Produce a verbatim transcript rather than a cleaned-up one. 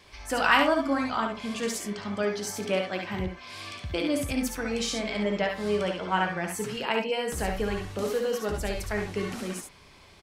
So I love going on Pinterest and Tumblr just to get like kind of fitness inspiration and then definitely like a lot of recipe ideas. So I feel like both of those websites are a good place